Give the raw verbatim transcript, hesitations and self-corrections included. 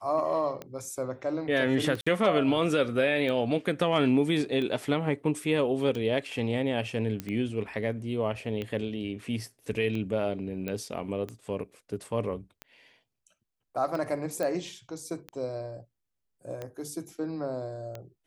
اه اه، بس بتكلم يعني مش كفيلم. هتشوفها بالمنظر ده يعني. هو ممكن طبعا الموفيز الافلام هيكون فيها اوفر رياكشن يعني عشان الفيوز والحاجات دي، وعشان يخلي في ثريل بقى ان الناس عمالة تتفرج تتفرج. انت عارف انا كان نفسي اعيش قصة آه، آه، قصة فيلم